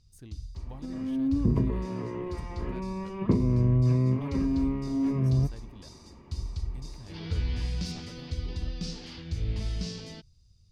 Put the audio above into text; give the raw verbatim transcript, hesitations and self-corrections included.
വളരെ സംസാരിക്കില്ല. എനിക്ക്